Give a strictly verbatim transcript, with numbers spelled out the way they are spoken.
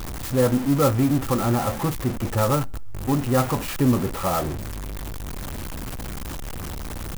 werden überwiegend von einer Akustikgitarre und Jakobs Stimme getragen.